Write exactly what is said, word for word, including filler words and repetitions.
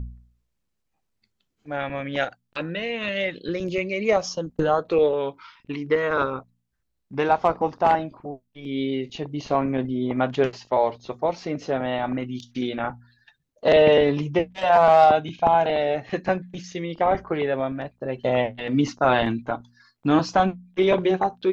Mamma mia, a me l'ingegneria ha sempre dato l'idea della facoltà in cui c'è bisogno di maggiore sforzo, forse insieme a medicina. E l'idea di fare tantissimi calcoli, devo ammettere che mi spaventa. Nonostante io abbia fatto